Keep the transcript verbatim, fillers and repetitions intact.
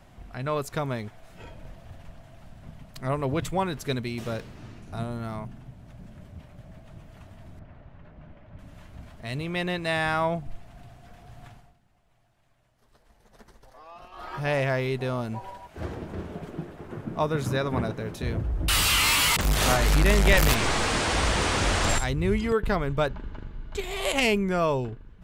I know it's coming. I don't know which one it's gonna be, but I don't know. Any minute now. Hey, how you doing? Oh, there's the other one out there too. Alright, you didn't get me. I knew you were coming, but dang though.